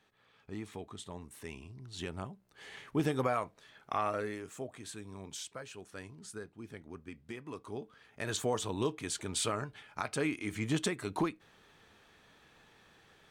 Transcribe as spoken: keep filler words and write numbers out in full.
Are you focused on things, you know? We think about uh, focusing on special things that we think would be biblical. And as far as a look is concerned, I tell you, if you just take a quick